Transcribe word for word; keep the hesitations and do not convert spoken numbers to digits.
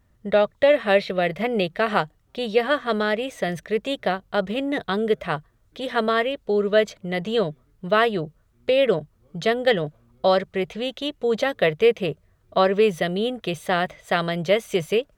doctor Harshvardhan ने कहा कि यह हमारी संस्कृति का अभिन्न अंग था कि हमारे पूर्वज नदियों, वायु, पेड़ों, जंगलों और पृथ्वी की पूजा करते थे और वे जमीन के साथ सामंजस्य से